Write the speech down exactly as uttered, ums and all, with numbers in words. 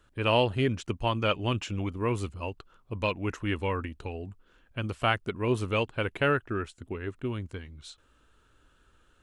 It all hinged upon that luncheon with Roosevelt, about which we have already told, and the fact that Roosevelt had a characteristic way of doing things.